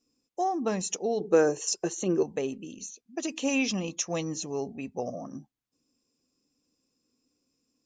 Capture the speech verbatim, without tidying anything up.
Almost all births are single babies, but occasionally twins will be born.